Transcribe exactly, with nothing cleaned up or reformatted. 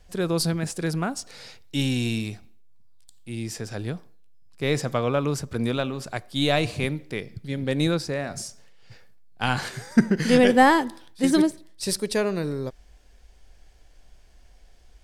dos semestres más y, y se salió. ¿Qué? Se apagó la luz, se prendió la luz. Aquí hay gente. Bienvenido seas. Ah. ¿De verdad? ¿Sí, escu- ¿Sí escucharon el...